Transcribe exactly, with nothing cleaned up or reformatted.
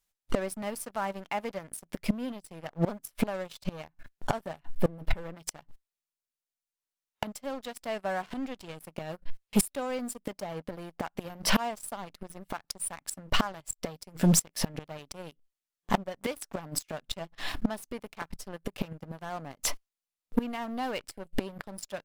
There is no surviving evidence of the community that once flourished here, other than the perimeter. Until just over a hundred years ago, historians of the day believed that the entire site was in fact a Saxon palace dating from six hundred A D, and that this grand structure must be the capital of the Kingdom of Elmet. We now know it to have been constructed